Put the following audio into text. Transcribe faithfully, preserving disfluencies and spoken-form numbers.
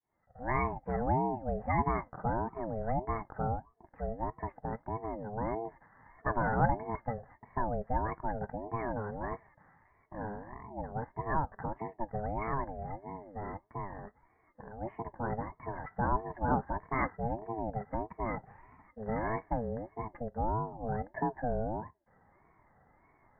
There are things that people would poo-poo